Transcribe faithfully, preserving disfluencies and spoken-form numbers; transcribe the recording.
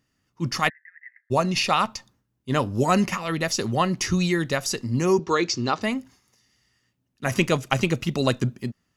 who tried to do it in one shot, you know, one calorie deficit, one two-year deficit, no breaks, nothing. And I think of I think of people like the